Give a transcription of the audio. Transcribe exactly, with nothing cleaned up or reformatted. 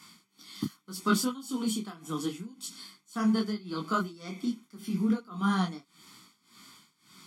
Les persones sol·licitants dels ajuts s'han d'adherir al codi ètic que figura com a annex.